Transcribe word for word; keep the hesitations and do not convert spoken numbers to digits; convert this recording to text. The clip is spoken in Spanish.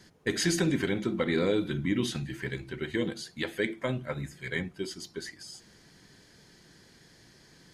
Existen diferentes variedades del virus en diferentes regiones y afectan a diferentes especies.